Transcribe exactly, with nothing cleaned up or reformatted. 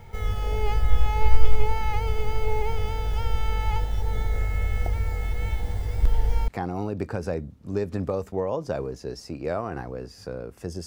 Only because I lived in both worlds. I was a C E O and I was a physicist.